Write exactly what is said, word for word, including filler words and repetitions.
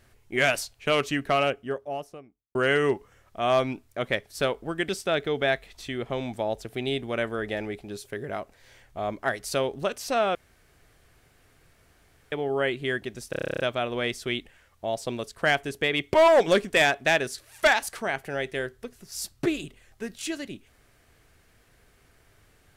Yes, shout out to you, Kana. You're awesome, bro. Um, okay, so we're good to just uh, go back to home vault. If we need whatever again, we can just figure it out. Um, all right, so let's uh, table right here, get this stuff out of the way. Sweet, awesome. Let's craft this baby. Boom! Look at that. That is fast crafting right there. Look at the speed, the agility.